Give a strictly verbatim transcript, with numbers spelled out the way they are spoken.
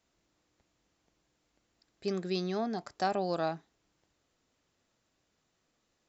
пингвиненок тороро